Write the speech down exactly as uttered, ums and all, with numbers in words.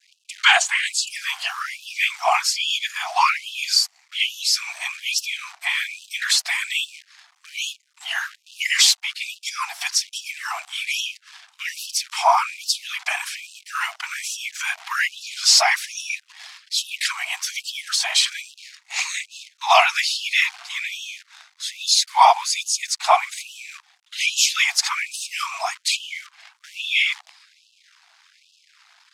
two bastards. You think you're right. You think, honestly, a lot of these use and, and wisdom and understanding. You're, you're speaking, you know, if it's in your own beauty, or if it's upon, it's really benefiting you grow up. And I think that where you decipher you, so you coming into the conversation, and you, a lot of the heated, you know, you, so you squabbles, it's, it's coming from you. Usually it's coming from, like, to you.